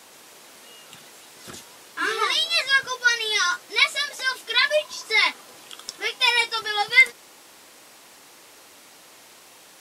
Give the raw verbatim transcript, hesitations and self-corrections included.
A hlíně zakopaný a nesem si ho v krabičce, ve které to bylo ve